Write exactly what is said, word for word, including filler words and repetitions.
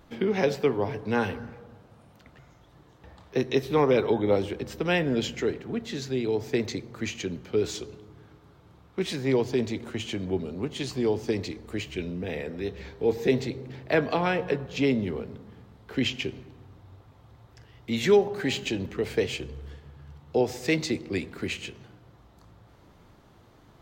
Who has the right name? It, it's not about organised. It's the man in the street. Which is the authentic Christian person? Which is the authentic Christian woman? Which is the authentic Christian man? The authentic... Am I a genuine Christian? Is your Christian profession authentically Christian?